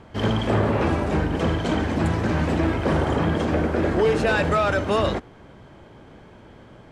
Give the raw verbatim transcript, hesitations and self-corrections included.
Wish I'd brought a book.